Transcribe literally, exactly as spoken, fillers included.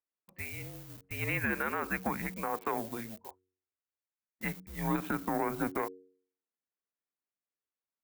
तीन तीन ही लेना ना, देखो एक नासा होगा इनको, एक यूएसएस होगा जगह,